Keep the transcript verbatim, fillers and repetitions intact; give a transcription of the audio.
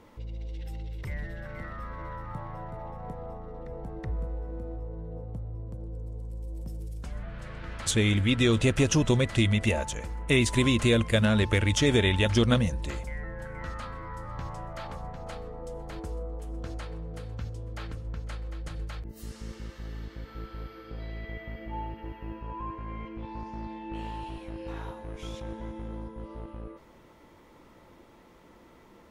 Se il video ti è piaciuto metti mi piace, e iscriviti al canale per ricevere gli aggiornamenti.